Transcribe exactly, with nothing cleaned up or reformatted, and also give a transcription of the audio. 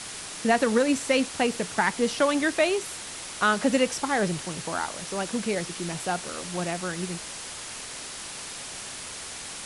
So that's a really safe place to practice showing your face, because um, it expires in twenty-four hours. So like, who cares if you mess up or whatever? And you can